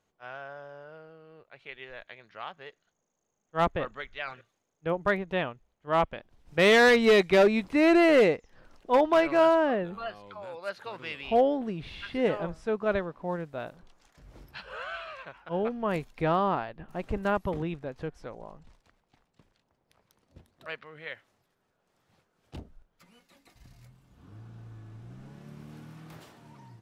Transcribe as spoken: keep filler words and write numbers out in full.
Uh, I can't do that. I can drop it. Drop it. Or break down. Don't break it down. Drop it. There you go. You did it. Oh my no, god. Let's go. Let's go, let's go baby. Holy shit. I'm so glad I recorded that. Oh my god. I cannot believe that took so long. Right, we're here.